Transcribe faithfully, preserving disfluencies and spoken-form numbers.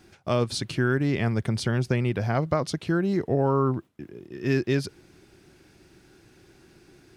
of security and the concerns they need to have about security, or is